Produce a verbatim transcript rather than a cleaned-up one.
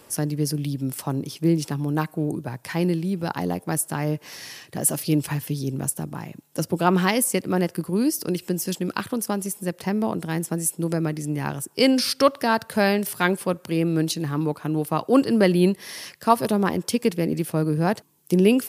sein, die wir so lieben, von Ich will nicht nach Monaco über Keine Liebe, I like my style. Da ist auf jeden Fall für jeden was dabei. Das Programm heißt, sie hat immer nett gegrüßt und ich bin zwischen dem achtundzwanzigsten September und dreiundzwanzigsten November diesen Jahres in Stuttgart, Köln, Frankfurt, Bremen, München, Hamburg, Hannover und in Berlin. Kauft euch doch mal ein Ticket, wenn ihr die Folge hört. Den Link